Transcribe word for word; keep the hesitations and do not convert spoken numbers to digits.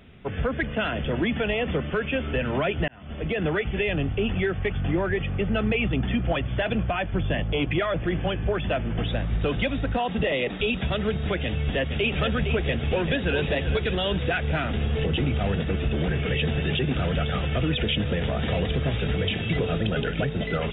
For perfect time to refinance or purchase, then right now. Again, the rate today on an eight-year fixed mortgage is an amazing two point seven five percent. A P R three point four seven percent. So give us a call today at eight hundred Quicken. That's eight hundred Quicken. Or visit us at quicken loans dot com. For J D Power and associates award information, visit j d power dot com. Other restrictions may apply. Call us for cost information. Equal housing lender. Licensed zone.